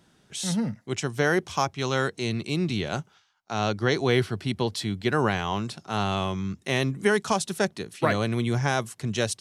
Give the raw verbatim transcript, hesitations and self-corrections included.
mm-hmm. which are very popular in India. A uh, great way for people to get around um, and very cost effective. You right. know, and when you have congested